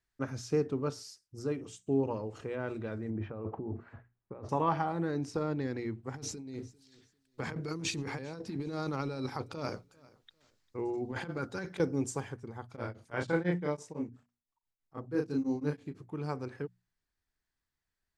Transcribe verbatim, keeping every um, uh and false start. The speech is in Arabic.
ما حسيته بس زي أسطورة أو خيال قاعدين بيشاركوه. فصراحة أنا إنسان يعني بحس إني بحب أمشي بحياتي بناء على الحقائق، وبحب أتأكد من صحة الحقائق. عشان هيك أصلا حبيت إنه نحكي في كل هذا الحوار.